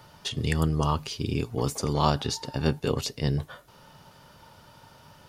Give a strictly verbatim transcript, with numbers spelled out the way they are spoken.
The neon marquee was the largest ever built in.